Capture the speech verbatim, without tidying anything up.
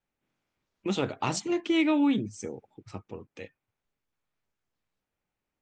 むしろなんかアジア系が多いんですよ、札幌って。